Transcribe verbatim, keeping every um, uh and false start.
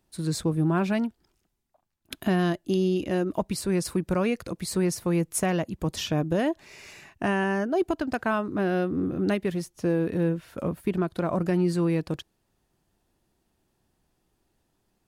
w cudzysłowie marzeń i opisuje swój projekt, opisuje swoje cele i potrzeby. No i potem taka, najpierw jest firma, która organizuje to,